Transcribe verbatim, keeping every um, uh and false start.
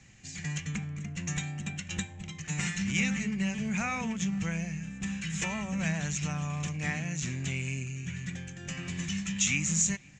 You can never hold your breath for as long as you need. Jesus